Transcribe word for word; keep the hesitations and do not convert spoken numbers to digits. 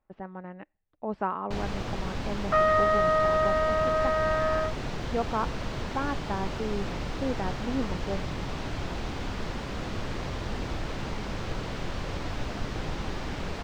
semmoinen osa-alue, mistä mä oon ennenkin puhunut täällä podcastissa, joka päättää siitä, että mihin mä keskityn.